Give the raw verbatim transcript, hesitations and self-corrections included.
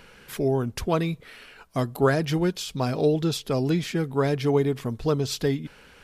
four and twenty are graduates. My oldest, Alicia, graduated from Plymouth State